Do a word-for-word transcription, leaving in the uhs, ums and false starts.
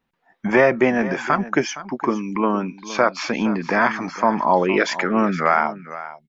Wêr binne de famkesboeken bleaun sa't se yn de dagen fan alearst skreaun waarden?